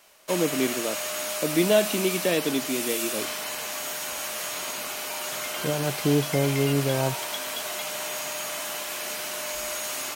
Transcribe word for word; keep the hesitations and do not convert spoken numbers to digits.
और मैं पनीर के साथ, और बिना चीनी की चाय तो नहीं पिए जाएगी भाई। चलो ठीक है, ये भी जवाब।